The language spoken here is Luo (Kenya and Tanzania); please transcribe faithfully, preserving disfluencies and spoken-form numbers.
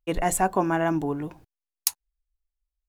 ir e sako marambulu.